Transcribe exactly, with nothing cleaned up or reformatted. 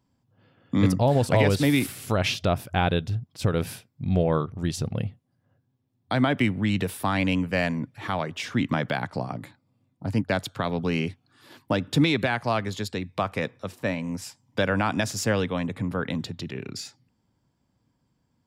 Mm. It's almost I always guess maybe fresh stuff added sort of more recently. I might be redefining then how I treat my backlog. I think that's probably, like, to me, a backlog is just a bucket of things that are not necessarily going to convert into to-dos.